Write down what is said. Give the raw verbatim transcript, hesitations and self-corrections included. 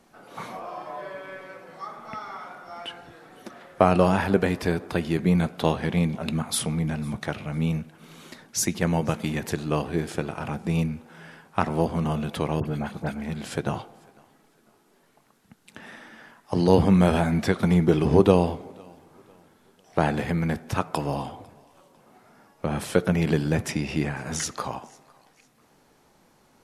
وعلى أهل بيت الطيبين الطاهرين المعصومين المكرمين، سيما بقية الله في الأرضين، أرواحنا لتراب مقدمه الفدا. اللهم وانطقني بالهدى والهمني التقوى ووفقني للتي هي أزكى.